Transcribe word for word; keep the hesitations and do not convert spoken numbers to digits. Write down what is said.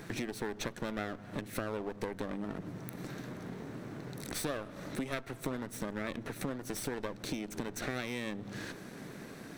I urge you to sort of check them out and follow what they're going on. So, we have performance then, right? And performance is sort of that key. It's going to tie in